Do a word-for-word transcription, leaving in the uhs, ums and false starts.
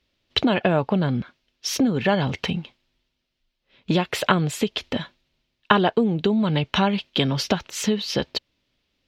Öppnar ögonen, snurrar allting. Jacks ansikte, alla ungdomarna i parken och stadshuset,